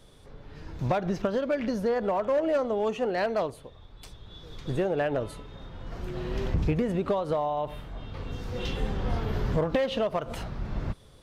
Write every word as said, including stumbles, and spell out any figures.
But this pressure belt is there not only on the ocean, land also. It's there on the land also. It is because of rotation of Earth.